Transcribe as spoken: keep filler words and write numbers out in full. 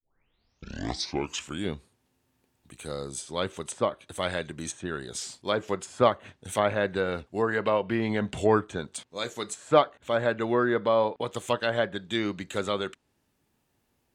This works for you. Because life would suck if I had to be serious. Life would suck if I had to worry about being important. Life would suck if I had to worry about what the fuck I had to do because other people